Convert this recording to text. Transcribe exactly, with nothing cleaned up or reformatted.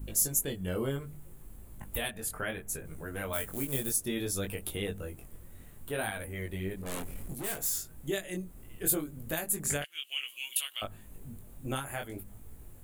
And since they know him, that discredits him. Where they're like, we knew this dude as like a kid. Like, get out of here, dude. Like, yes. Yeah, and so that's exactly the point of when we talk about not having